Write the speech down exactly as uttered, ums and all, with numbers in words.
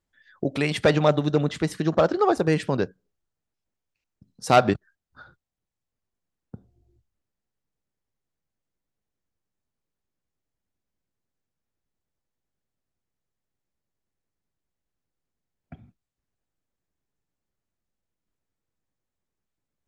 O cliente pede uma dúvida muito específica de um prato, ele não vai saber responder, sabe?